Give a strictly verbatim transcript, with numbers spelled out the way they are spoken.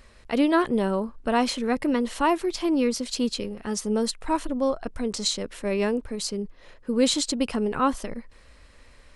I do not know, but I should recommend five or ten years of teaching as the most profitable apprenticeship for a young person who wishes to become an author.